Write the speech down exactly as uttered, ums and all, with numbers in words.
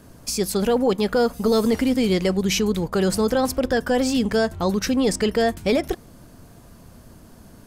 Сеть соцработника. Главный критерий для будущего двухколесного транспорта – корзинка, а лучше несколько. Электро...